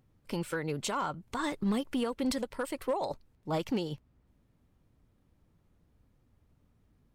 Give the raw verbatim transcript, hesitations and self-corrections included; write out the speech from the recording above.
looking for a new job, but might be open to the perfect role, like me.